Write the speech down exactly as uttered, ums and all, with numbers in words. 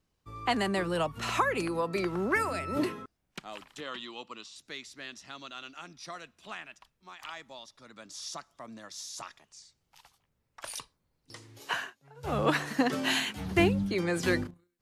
And then their little party will be ruined. How dare you open a spaceman's helmet on an uncharted planet? My eyeballs could have been sucked from their sockets. Oh, thank you, Mister